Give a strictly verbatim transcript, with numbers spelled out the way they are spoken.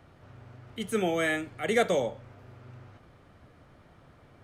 いつも応援ありがとう。